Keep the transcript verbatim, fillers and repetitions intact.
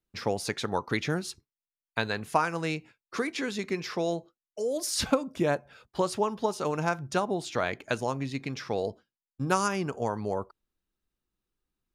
control six or more creatures. And then finally, creatures you control also get plus one plus zero and have double strike as long as you control nine or more.